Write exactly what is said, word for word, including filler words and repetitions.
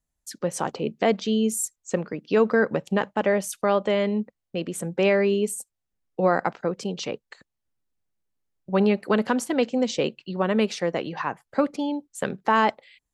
with sauteed veggies, some Greek yogurt with nut butter swirled in, maybe some berries, or a protein shake. When you when it comes to making the shake, you want to make sure that you have protein, some fat,